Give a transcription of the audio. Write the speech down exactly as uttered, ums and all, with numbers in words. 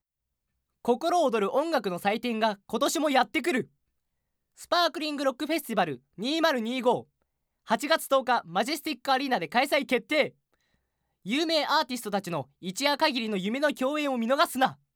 心躍る音楽の祭典が今年もやってくる。スパークリングロックフェスティバルにせんにじゅうご、はちがつとおかマジェスティックアリーナで開催決定。有名アーティストたちの一夜限りの夢の共演を見逃すな。